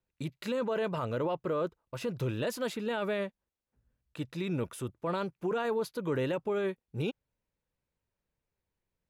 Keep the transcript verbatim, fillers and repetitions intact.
इतलें बरें भांगर वापरत अशें धल्लेंच नाशिल्लें हावें. कितली नकसूदपणान पुराय वस्त घडयल्या पळय, न्ही.